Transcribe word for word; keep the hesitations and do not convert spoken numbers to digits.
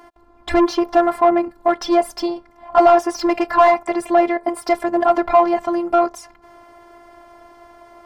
Twin sheet thermoforming, or T S T, allows us to make a kayak that is lighter and stiffer than other polyethylene boats.